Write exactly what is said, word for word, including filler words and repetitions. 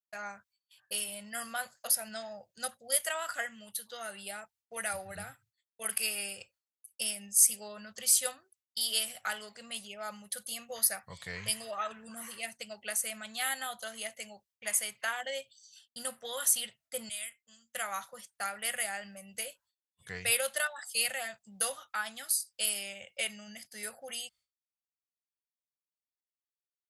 sea, eh, normal, o sea, no, no pude trabajar mucho todavía por ahora porque en, sigo nutrición y es algo que me lleva mucho tiempo, o sea, Ok. tengo algunos días tengo clase de mañana, otros días tengo clase de tarde y no puedo así tener un trabajo estable realmente, Ok. pero trabajé real- dos años eh, en un estudio jurídico